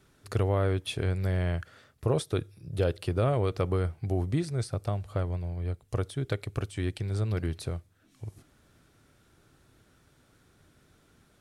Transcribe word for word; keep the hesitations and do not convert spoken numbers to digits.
Відкривають не просто дядьки, да, от аби був бізнес, а там хай воно як працює, так і працює, які не занурюються